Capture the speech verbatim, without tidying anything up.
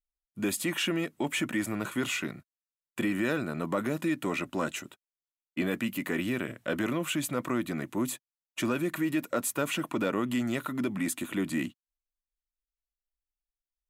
достигшими общепризнанных вершин. Тривиально, но богатые тоже плачут. И на пике карьеры, обернувшись на пройденный путь, человек видит отставших по дороге некогда близких людей.